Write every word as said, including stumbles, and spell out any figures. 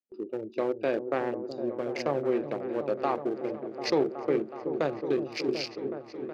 主动交代办案机关尚未掌握的大部分受贿犯罪事实。